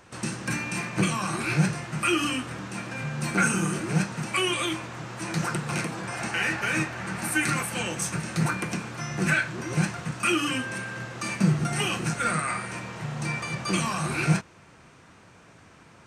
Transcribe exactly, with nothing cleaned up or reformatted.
Finger of fault.